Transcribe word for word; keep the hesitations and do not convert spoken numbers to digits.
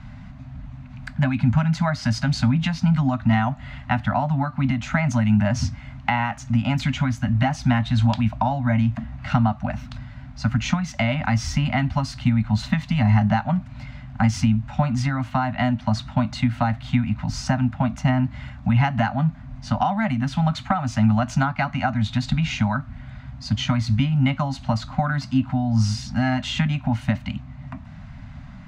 that we can put into our system. So we just need to look now, after all the work we did translating this, at the answer choice that best matches what we've already come up with. So for choice A, I see n plus q equals fifty. I had that one. I see zero point zero five n plus zero point two five q equals seven point one zero. We had that one. So already this one looks promising, but let's knock out the others just to be sure. So choice B, nickels plus quarters equals, uh, it should equal fifty.